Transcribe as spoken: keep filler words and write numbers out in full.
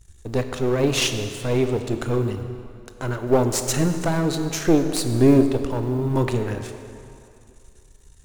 a declaration in favour of Dukhonin, and at once ten thousand troops moved upon Mogilev.